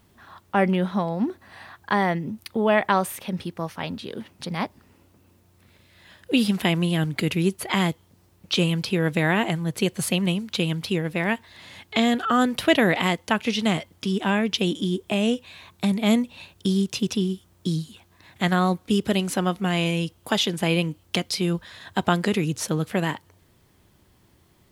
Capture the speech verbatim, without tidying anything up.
our new home. Um, where else can people find you, Jeanette? You can find me on Goodreads at J M T Rivera and Litzy at the same name, J M T Rivera, and on Twitter at Doctor Jeanette, D R J E A N N E T T E. And I'll be putting some of my questions I didn't get to up on Goodreads, so look for that.